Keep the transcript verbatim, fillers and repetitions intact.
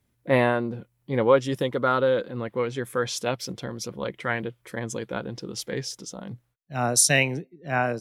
And, you know, what did you think about it? And like, what was your first steps in terms of like trying to translate that into the space design? Uh, saying, uh,